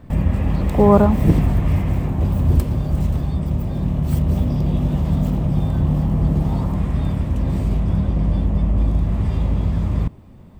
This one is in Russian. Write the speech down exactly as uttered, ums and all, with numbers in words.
Скоро.